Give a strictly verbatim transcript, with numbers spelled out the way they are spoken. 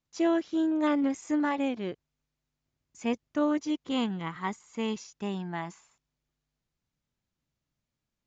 貴重品が盗まれる窃盗事件が発生しています。